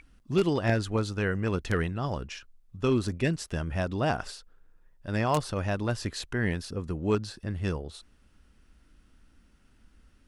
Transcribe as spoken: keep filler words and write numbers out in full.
Little as was their military knowledge, those against them had less, and they also had less experience of the woods and hills.